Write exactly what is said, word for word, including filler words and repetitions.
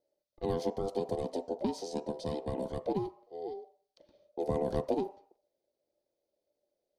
Alors je pense bien qu'on a été coupé, si c'est comme ça, il va le rappeler. Il va le rappeler.